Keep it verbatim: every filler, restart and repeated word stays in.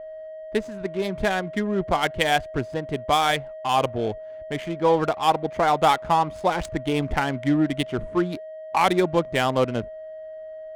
This is the Game Time Guru podcast presented by Audible. Make sure you go over to audibletrial.com slash the Game Time Guru to get your free audiobook download and a